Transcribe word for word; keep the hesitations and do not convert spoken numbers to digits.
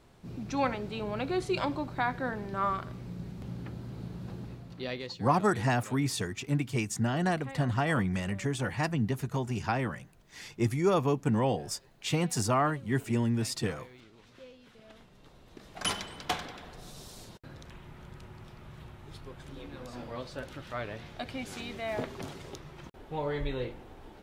Jordan, do you want to go see Uncle Kracker or not? Yeah, I guess you're Robert Half research indicates nine out of ten hiring managers are having difficulty hiring. If you have open roles, chances are you're feeling this too. We're all set for Friday. Okay, see you there. Well, we're gonna be late.